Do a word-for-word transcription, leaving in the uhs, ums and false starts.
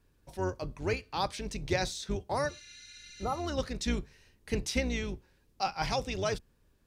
offer a great option to guests who aren't not only looking to continue a, a healthy life,